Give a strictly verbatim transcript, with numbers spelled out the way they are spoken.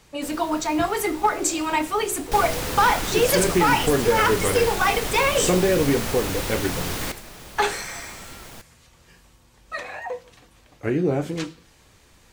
musical, which I know is important to you and I fully support, but it's Jesus Christ, you have everybody. to see the light of day! Someday it'll be important to everybody. Are you laughing?